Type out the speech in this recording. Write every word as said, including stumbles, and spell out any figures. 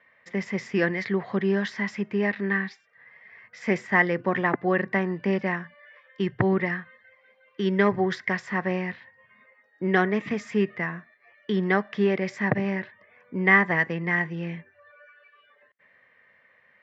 de sesiones lujuriosas y tiernas, se sale por la puerta entera y pura y no busca saber, no necesita y no quiere saber nada de nadie.